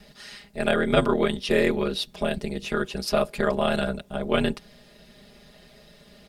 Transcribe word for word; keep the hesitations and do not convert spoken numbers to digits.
And I remember when Jay was planting a church in South Carolina, and I went into